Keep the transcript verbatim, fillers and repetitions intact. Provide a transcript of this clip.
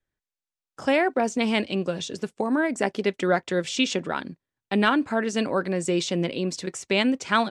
Claire Bresnahan English is the former executive director of She Should Run, a nonpartisan organization that aims to expand the talent